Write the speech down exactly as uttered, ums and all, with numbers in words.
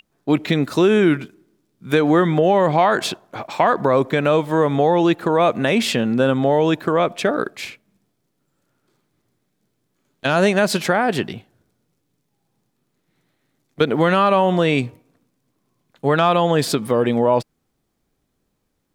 would conclude that we're more heart, heartbroken over a morally corrupt nation than a morally corrupt church. And I think that's a tragedy. But we're not only we're not only subverting, we're also